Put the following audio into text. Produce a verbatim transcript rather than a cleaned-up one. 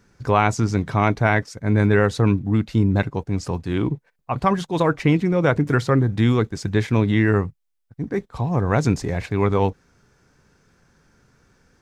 glasses and contacts. And then there are some routine medical things they'll do. Optometry schools are changing though. I think they're starting to do like this additional year of, I think they call it a residency actually, where they'll